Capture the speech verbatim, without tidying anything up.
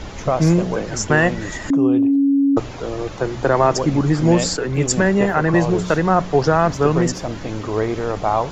Jasné. Ten teravácký buddhismus, nicméně animismus tady má pořád velmi